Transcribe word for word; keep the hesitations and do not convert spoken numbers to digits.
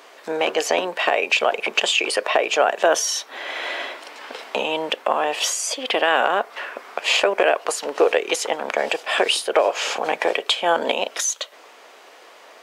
magazine page. Like, you could just use a page like this. And I've set it up, I've filled it up with some goodies, and I'm going to post it off when I go to town next.